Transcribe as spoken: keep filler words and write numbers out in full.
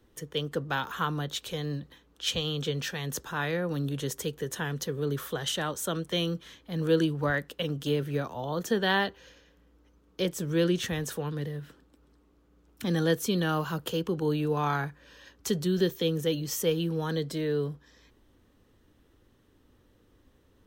to think about how much can change and transpire when you just take the time to really flesh out something and really work and give your all to that. It's really transformative. And it lets you know how capable you are to do the things that you say you want to do.